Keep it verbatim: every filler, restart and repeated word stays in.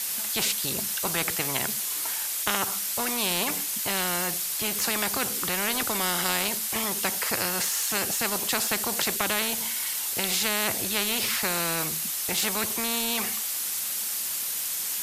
těžký, objektivně. A oni, ti, co jim jako denodenně pomáhají, tak se občas jako připadají, že jejich životní